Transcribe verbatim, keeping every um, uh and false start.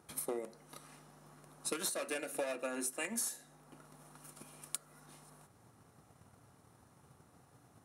before. So just identify those things.